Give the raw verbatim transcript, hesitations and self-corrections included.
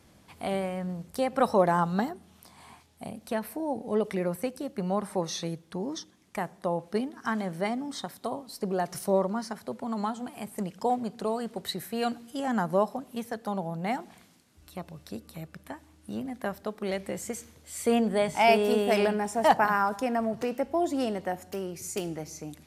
Ε, και προχωράμε ε, και αφού ολοκληρωθεί και η επιμόρφωσή τους, κατόπιν ανεβαίνουν σε αυτό, στην πλατφόρμα, σε αυτό που ονομάζουμε Εθνικό Μητρό Υποψηφίων ή Αναδόχων Ήθετων Γονέων και από εκεί και έπειτα γίνεται αυτό που λέτε εσείς, σύνδεση. Εκεί θέλω να σας πάω και να μου πείτε πώς γίνεται αυτή η σύνδεση.